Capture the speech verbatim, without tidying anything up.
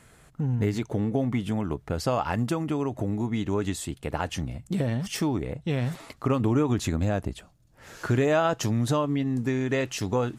음. 내지 공공 비중을 높여서 안정적으로 공급이 이루어질 수 있게 나중에 예. 추후에 예. 그런 노력을 지금 해야 되죠. 그래야 중서민들의 주거